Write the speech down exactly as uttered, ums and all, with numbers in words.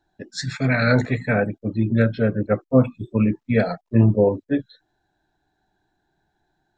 Si farà anche carico di ingaggiare i rapporti con le P A coinvolte